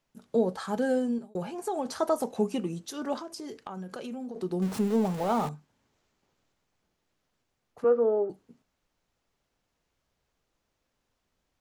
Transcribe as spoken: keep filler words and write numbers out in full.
어, 다른 어, 행성을 찾아서 거기로 이주를 하지 않을까? 이런 것도 너무 궁금한 거야. 그래서